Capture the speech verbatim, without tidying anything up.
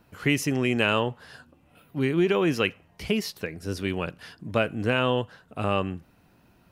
Increasingly now, we, we'd always like taste things as we went, but now um,